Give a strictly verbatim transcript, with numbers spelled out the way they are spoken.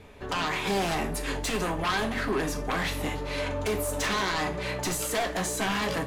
our hands to the one who is worth it. It's time to set aside the